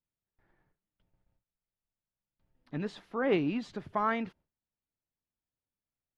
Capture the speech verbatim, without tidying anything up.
And this phrase, to find